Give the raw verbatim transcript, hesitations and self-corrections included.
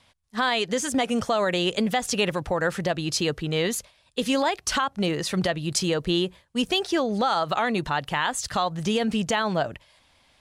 Hi, this is Megan Cloherty, investigative reporter for W T O P News. If you like top news from W T O P, we think you'll love our new podcast called the D M V Download.